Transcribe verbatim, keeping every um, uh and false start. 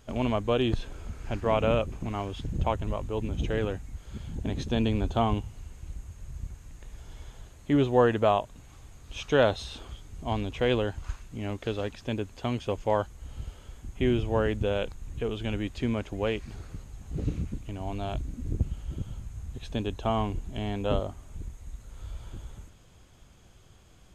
that one of my buddies had brought up when I was talking about building this trailer and extending the tongue. He was worried about stress on the trailer, you know, because I extended the tongue so far. He was worried that it was going to be too much weight, you know, on that extended tongue. And uh